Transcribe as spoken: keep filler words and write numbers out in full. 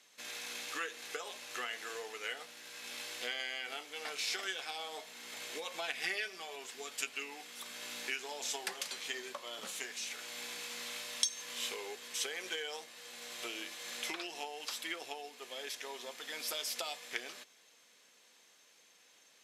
grit belt grinder over there, and I'm going to show you how what my hand knows what to do is also replicated by the fixture. So same deal, the tool hold, steel hold device goes up against that stop pin.